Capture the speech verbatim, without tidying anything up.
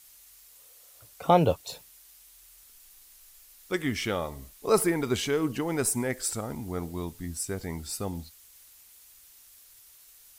Conduct. Thank you, Sean. Well, that's the end of the show. Join us next time when we'll be setting some